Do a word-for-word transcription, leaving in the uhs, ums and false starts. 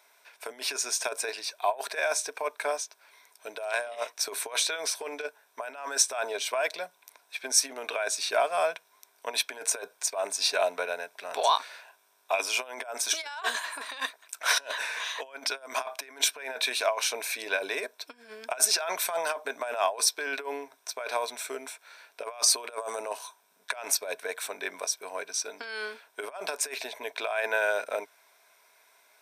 Für mich ist es tatsächlich auch der erste Podcast. Von daher zur Vorstellungsrunde. Mein Name ist Daniel Schweigle. Ich bin siebenunddreißig Jahre alt und ich bin jetzt seit zwanzig Jahren bei der NetPlans. Boah. Also schon ein ganzes Stück. Ja. Und ähm, habe dementsprechend natürlich auch schon viel erlebt. Mhm. Als ich angefangen habe mit meiner Ausbildung zweitausendfünf, da war es so, da waren wir noch ganz weit weg von dem, was wir heute sind. Mhm. Wir waren tatsächlich eine kleine,